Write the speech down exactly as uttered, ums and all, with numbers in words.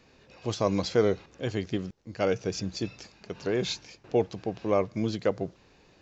A fost o atmosferă efectiv în care te-ai simțit că trăiești sportul popular, muzica populară.